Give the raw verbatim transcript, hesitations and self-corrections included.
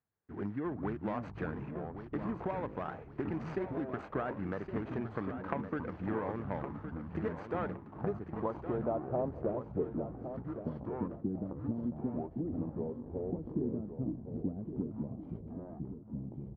In your weight loss journey, if you qualify, they can safely prescribe you medication from the comfort of your own home. To get started, visit PlusCare dot com slash weight loss.